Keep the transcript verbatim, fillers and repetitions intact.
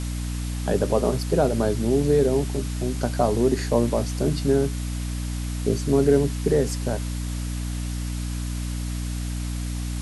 Aí dá pra dar uma respirada, mas no verão, quando, quando tá calor e chove bastante, né? Pensa numa grama que cresce, cara.